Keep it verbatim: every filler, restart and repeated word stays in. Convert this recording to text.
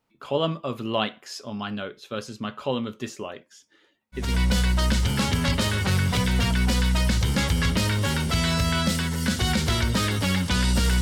column of likes on my notes versus my column of dislikes. It's